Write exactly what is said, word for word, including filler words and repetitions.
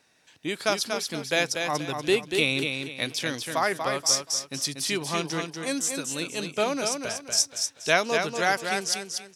New customers can bet on the big game and turn five bucks into two hundred instantly in bonus bets. Download the DraftKings